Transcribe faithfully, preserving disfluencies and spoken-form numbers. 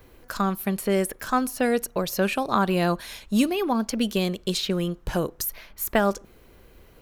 conferences, concerts, or social audio, you may want to begin issuing P O Ps, spelled